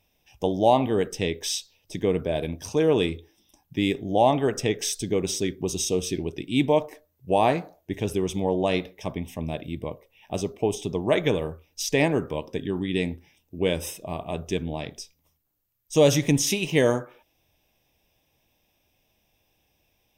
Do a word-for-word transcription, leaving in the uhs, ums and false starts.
the longer it takes to go to bed. And clearly, the longer it takes to go to sleep was associated with the ebook. Why? Because there was more light coming from that ebook, as opposed to the regular standard book that you're reading with uh, a dim light. So as you can see here,